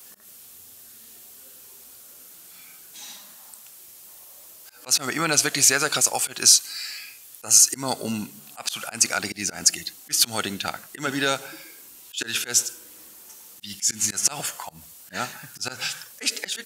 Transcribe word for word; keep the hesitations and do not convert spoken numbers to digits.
Was mir bei Ibanez wirklich sehr, sehr krass auffällt, ist, dass es immer um absolut einzigartige Designs geht, bis zum heutigen Tag. Immer wieder stelle ich fest, wie sind Sie jetzt darauf gekommen? Ja? Das heißt, echt, echt